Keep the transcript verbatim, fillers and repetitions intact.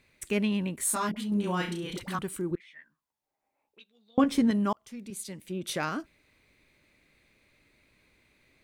It's getting an exciting new idea to come to fruition. It will launch in the not too distant future.